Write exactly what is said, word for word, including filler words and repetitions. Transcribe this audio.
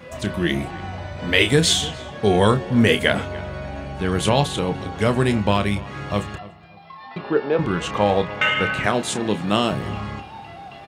degree, Magus or Mega. There is also a governing body of secret members called the Council of Nine.